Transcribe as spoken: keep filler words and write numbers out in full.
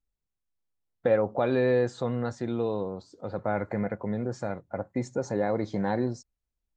Pero ¿cuáles son así los, o sea, para que me recomiendes ar- artistas allá originarios?